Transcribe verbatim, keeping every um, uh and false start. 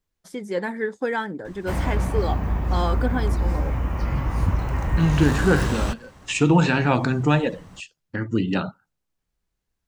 细节，但是会让你的这个菜色呃更上一层楼。嗯，对，确实的，学东西还是要跟专业的人学，还是不一样的。